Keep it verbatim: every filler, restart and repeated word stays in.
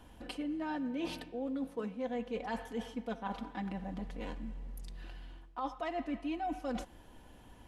Kinder nicht ohne vorherige ärztliche Beratung angewendet werden. Auch bei der Bedienung von